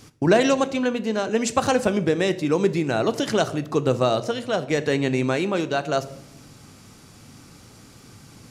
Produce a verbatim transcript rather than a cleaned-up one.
אולי לא מתאים למדינה. למשפחה לפעמים באמת היא לא מדינה, לא צריך להחליט כל דבר, צריך להרגיע את העניינים, האמא יודעת לעשות...